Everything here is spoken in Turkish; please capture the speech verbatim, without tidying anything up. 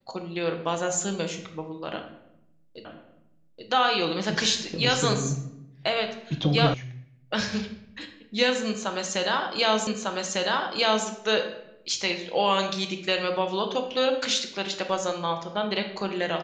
koliliyorum. Bazen sığmıyor çünkü bavullara. Daha iyi oluyor. Mesela kış, İşte bu yazın, senin evet, bir ton ya küçük. yazınsa mesela, yazınsa mesela yazlıkta işte o an giydiklerimi bavula topluyorum. Kışlıkları işte bazanın altından direkt kolilere